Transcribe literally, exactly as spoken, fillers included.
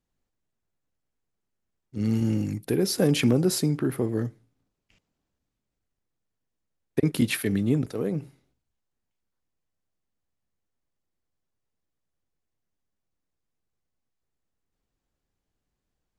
Hum, interessante. Manda sim, por favor. Tem kit feminino também?